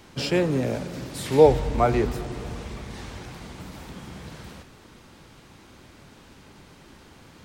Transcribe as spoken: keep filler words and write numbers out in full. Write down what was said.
Отношение слов молитв.